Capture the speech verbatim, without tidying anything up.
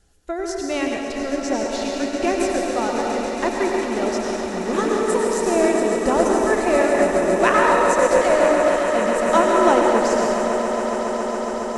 First man that turns up, she forgets her father and everything else, runs upstairs and does up her hair and wags her tail and is unlike herself.